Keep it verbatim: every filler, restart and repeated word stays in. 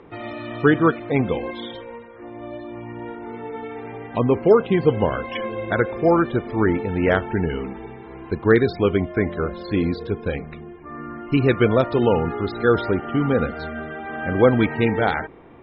Friedrich Engels. On the fourteenth of March, at a quarter to three in the afternoon, the greatest living thinker ceased to think. He had been left alone for scarcely two minutes, and when we came back,